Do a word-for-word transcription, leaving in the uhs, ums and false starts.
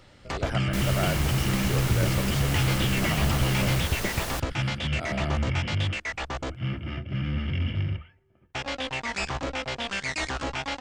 hämmentävää, että syksy on yleensä ollut